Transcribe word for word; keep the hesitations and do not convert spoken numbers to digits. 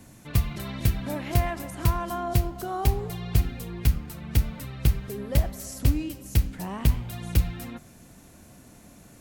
Her hair is hollow gold, her lips sweet surprise.